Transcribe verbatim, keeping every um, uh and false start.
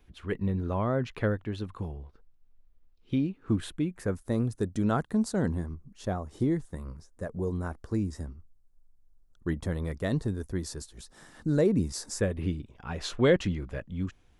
It's written in large characters of gold. He who speaks of things that do not concern him shall hear things that will not please him. Returning again to the three sisters, "Ladies," said he, "I swear to you that you